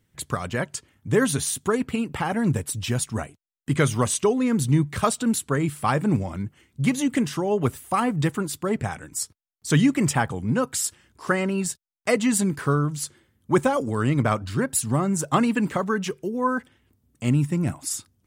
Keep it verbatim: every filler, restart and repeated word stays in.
project, there's a spray paint pattern that's just right. Because Rust-Oleum's new Custom Spray five in one gives you control with five different spray patterns. So you can tackle nooks, crannies, edges, and curves without worrying about drips, runs, uneven coverage, or anything else.